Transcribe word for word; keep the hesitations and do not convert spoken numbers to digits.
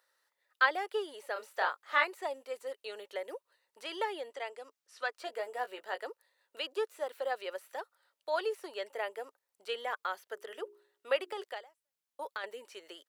అలాగే ఈ సంస్థ హ్యాండ్ శానిటైజర్ యూనిట్లను జిల్లా యంత్రాంగం, స్వచ్ఛ గంగా విభాగం, విద్యుత్ సరఫరా వ్యవస్థ, పోలీసు యంత్రాంగం, జిల్లా ఆస్పత్రులు, మెడికల్ కళాశాలలకు అందించింది.